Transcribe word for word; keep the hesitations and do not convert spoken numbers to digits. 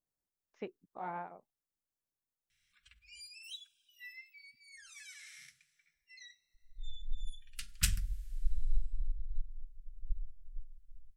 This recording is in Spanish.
Sí, wow.